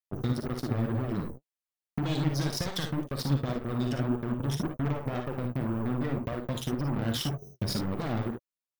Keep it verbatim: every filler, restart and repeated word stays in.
Em dois mil e dezessete, a computação para o planejamento da infraestrutura trata da teoria ambiental e construção de marcha, essa é novidade,